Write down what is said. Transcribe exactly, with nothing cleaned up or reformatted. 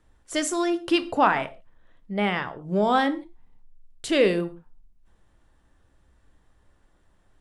Cicely, keep quiet. Now, one, two,